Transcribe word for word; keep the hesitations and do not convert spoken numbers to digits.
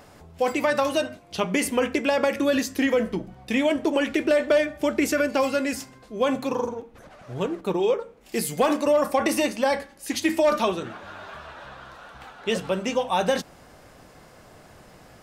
forty-five thousand. छब्बीस multiplied by twelve is three hundred twelve. three hundred twelve multiplied by forty-seven thousand is one crore. one crore is one crore forty-six lakh sixty-four thousand. इस बंदी को आदर्श